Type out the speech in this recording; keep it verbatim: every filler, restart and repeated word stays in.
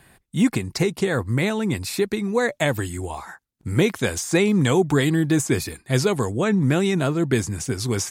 you can take care of mailing and shipping wherever you are. Make the same no-brainer decision as over one million other businesses with